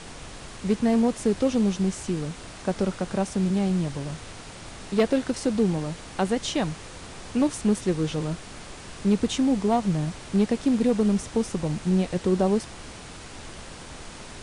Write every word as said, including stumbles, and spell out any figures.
Ведь на эмоции тоже нужны силы, которых как раз у меня и не было. Я только все думала, а зачем? Ну, в смысле выжила. Не почему главное, никаким гребаным способом мне это удалось.